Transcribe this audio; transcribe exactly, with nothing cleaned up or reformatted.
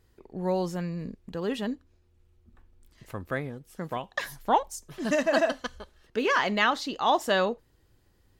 Rules and Delusion. From France. From France. France. But yeah, and now she also